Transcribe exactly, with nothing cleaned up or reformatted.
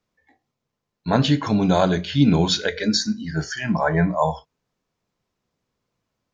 Manche kommunale Kinos ergänzen ihre Filmreihen auch